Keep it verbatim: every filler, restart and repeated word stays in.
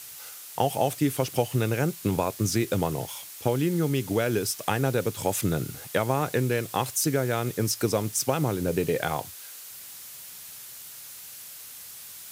Auch auf die versprochenen Renten warten sie immer noch. Paulinho Miguel ist einer der Betroffenen. Er war in den achtziger Jahren insgesamt zweimal in der D D R.